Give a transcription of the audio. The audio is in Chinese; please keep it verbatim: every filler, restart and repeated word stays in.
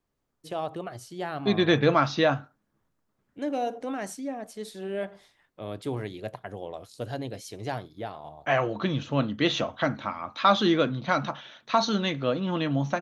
叫德玛西亚吗？对对对，德玛西亚。那个德玛西亚其实，呃，就是一个大肉了，和他那个形象一样哦。哎，我跟你说，你别小看他啊，他是一个，你看他他是那个英雄联盟三